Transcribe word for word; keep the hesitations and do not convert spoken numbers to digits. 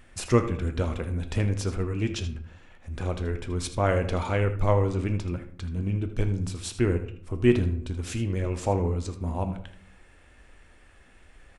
instructed her daughter in the tenets of her religion, and taught her to aspire to higher powers of intellect and an independence of spirit forbidden to the female followers of Muhammad.